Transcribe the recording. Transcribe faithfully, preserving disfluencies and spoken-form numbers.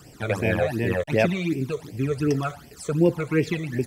Kalau saya yeah. actually yeah. untuk jiwa rumah semua preparation